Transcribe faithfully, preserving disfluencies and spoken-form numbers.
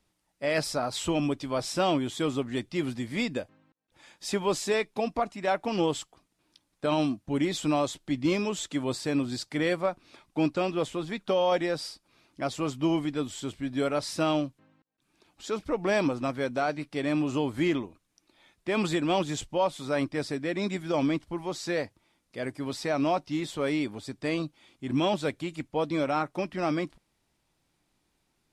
essa a sua motivação e os seus objetivos de vida, se você compartilhar conosco. Então, por isso nós pedimos que você nos escreva contando as suas vitórias, as suas dúvidas, os seus pedidos de oração, os seus problemas. Na verdade, queremos ouvi-lo. Temos irmãos dispostos a interceder individualmente por você. Quero que você anote isso aí. Você tem irmãos aqui que podem orar continuamente.